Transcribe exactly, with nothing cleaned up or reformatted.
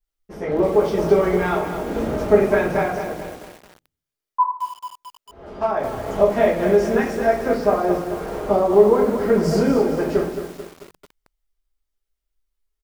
Look what she's doing now. It's pretty fantastic. Hi. Okay, in this next exercise, uh, we're going to presume that you're